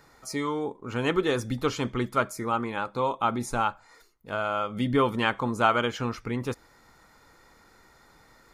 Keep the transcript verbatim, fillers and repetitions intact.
že nebude zbytočne plytvať silami na to, aby sa uh, vybil v nejakom záverečnom šprinte.